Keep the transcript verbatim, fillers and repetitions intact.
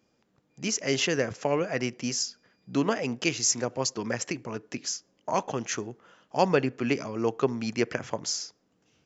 This ensures that foreign entities do not engage in Singapore's domestic politics or control or manipulate our local media platforms